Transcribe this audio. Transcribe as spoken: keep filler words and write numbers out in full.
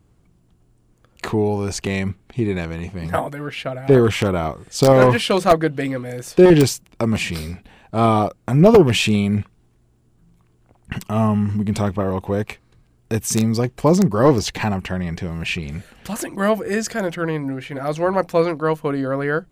cool this game. He didn't have anything. No, they were shut out. They were shut out. So that just shows how good Bingham is. They're just a machine. Uh, another machine um, we can talk about real quick. It seems like Pleasant Grove is kind of turning into a machine. Pleasant Grove is kind of turning into a machine. I was wearing my Pleasant Grove hoodie earlier.